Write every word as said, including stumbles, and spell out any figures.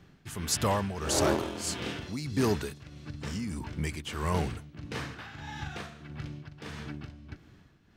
From Star Motorcycles, we build it, you make it your own.